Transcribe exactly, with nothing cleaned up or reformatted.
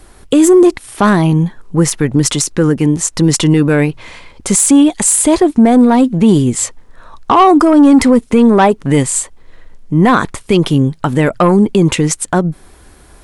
"Isn't it fine," whispered Mister Spillikins to Mister Newberry, "to see a set of men like these, all going into a thing like this, not thinking of their own interests a